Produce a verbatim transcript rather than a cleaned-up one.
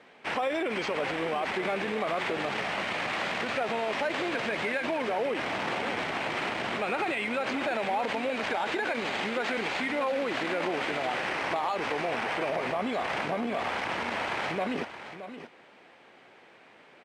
帰れるんでしょうか自分はっていう感じに今なっております。ですからその最近ですねゲリラ豪雨が多い、まあ、中には夕立みたいなのもあると思うんですけど、明らかに夕立よりも水量が多いゲリラ豪雨っていうのが、まあ、あると思うんですけど、波が波が波が波が